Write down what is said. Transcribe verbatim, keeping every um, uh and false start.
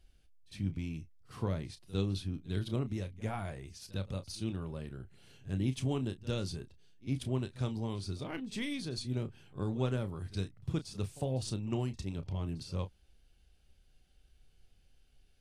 to be Christ. Those who, there's going to be a guy step up sooner or later, and each one that does it, each one that comes along and says, I'm Jesus, you know, or whatever, that puts the false anointing upon himself,